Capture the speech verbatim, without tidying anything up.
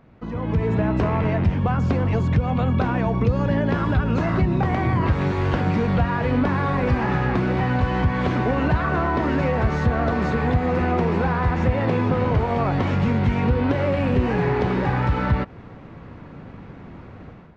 My sin is covered by your blood and I'm not looking back. Goodbye to my well, I don't listen to those lies anymore. You've given me